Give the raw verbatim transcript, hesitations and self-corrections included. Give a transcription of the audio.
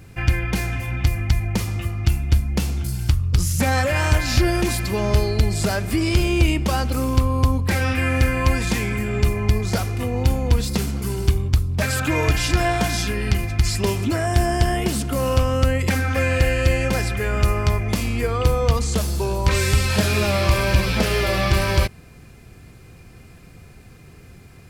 Заряжен ствол, зови подруг, иллюзию запусти в круг. Так скучно жить, словно изгой, и мы возьмем ее с собой. Hello, hello.